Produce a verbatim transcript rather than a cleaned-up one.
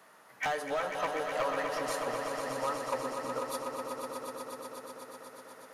Has one public elementary school and one public middle school.